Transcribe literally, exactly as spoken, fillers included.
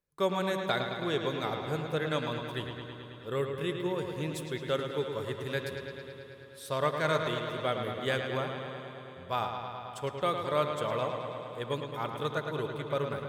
ଲୋକମାନେ ତାଙ୍କୁ ଏବଂ ଆଭ୍ୟନ୍ତରୀଣ ମନ୍ତ୍ରୀ ରୋଡ୍ରିଗୋ ହିଞ୍ଜପିଟର୍‌ଙ୍କୁ କହିଥିଲେ ଯେ ସରକାର ଦେଇଥିବା ମିଡିଆ ଗୁଆ, ବା ଛୋଟ ଘର ଜଳ ଏବଂ ଆର୍ଦ୍ରତାକୁ ରୋକିପାରୁନାହିଁ ।